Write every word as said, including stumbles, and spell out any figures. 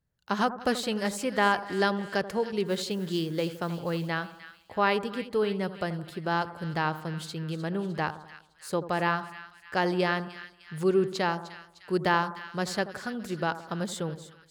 ꯑꯍꯛꯄꯁꯤꯡ ꯑꯁꯤꯗ ꯂꯝ ꯀꯠꯊꯣꯛꯂꯤꯕꯁꯤꯡꯒꯤ ꯂꯩꯐꯝ ꯑꯣꯏꯅ ꯈ꯭ꯋꯥꯏꯗꯒꯤ ꯇꯣꯏꯅ ꯄꯟꯈꯤꯕ ꯈꯨꯟꯗꯥꯐꯝꯁꯤꯡꯒꯤ ꯃꯅꯨꯡꯗ ꯁꯣꯄꯥꯔꯥ, ꯀꯜꯌꯥꯟ, ꯚꯨꯔꯨꯆ, ꯀꯨꯗꯥ, ꯃꯁꯛ ꯈꯪꯗ꯭ꯔꯤꯕ ꯑꯃꯁꯨꯡ